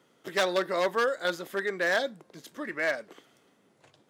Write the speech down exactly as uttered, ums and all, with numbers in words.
You gotta look over as the friggin' dad? It's pretty bad.